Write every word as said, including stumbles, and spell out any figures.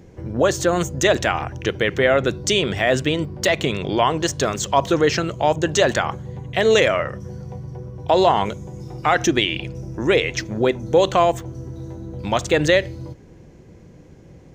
Western's Delta. To prepare, the team has been taking long-distance observation of the delta and layer along R two B ridge with both of Mustang Z